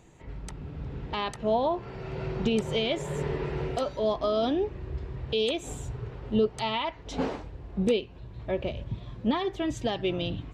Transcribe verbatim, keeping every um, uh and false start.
apple. This is a orange is look at big. Okay, now translate with me.